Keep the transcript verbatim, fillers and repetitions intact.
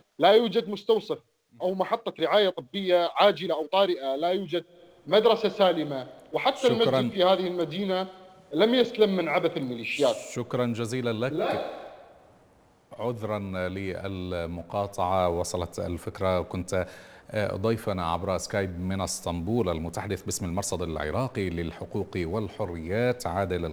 لا يوجد مستوصف أو محطة رعاية طبية عاجلة أو طارئة، لا يوجد مدرسة سالمة، وحتى شكراً. المسجد في هذه المدينة لم يسلم من عبث الميليشيات. شكرا جزيلا لك. لا. عذرا للمقاطعة، وصلت الفكرة. كنت ضيفنا عبر سكايب من اسطنبول المتحدث باسم المرصد العراقي للحقوق والحريات عادل